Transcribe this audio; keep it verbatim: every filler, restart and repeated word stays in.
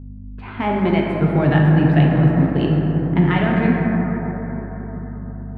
ten minutes before that sleep cycle is complete. And I don't drink